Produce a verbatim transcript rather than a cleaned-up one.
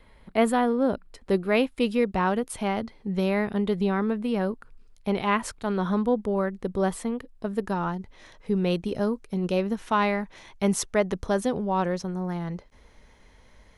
As I looked, the gray figure bowed its head there under the arm of the oak, and asked on the humble board the blessing of the God who made the oak and gave the fire and spread the pleasant waters on the land.